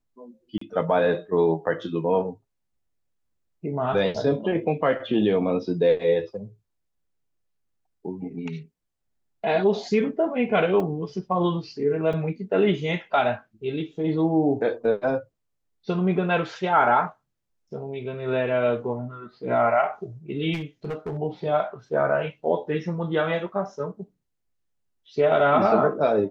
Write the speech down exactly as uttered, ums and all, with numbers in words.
que trabalha pro Partido Novo. Que massa, Bem, cara. sempre compartilha umas ideias, assim. E- É, o Ciro também, cara. Eu, você falou do Ciro, ele é muito inteligente, cara. Ele fez o. é, é, Se eu não me engano, era o Ceará. Se eu não me engano, ele era governador do Ceará, pô. Ele transformou o Cea- o Ceará em potência mundial em educação, pô. O Isso é Ceará verdade.